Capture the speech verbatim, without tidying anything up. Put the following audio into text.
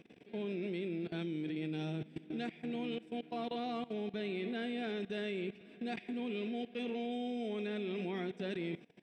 من أمرنا، نحن الفقراء بين يديك، نحن المقرون المعترفون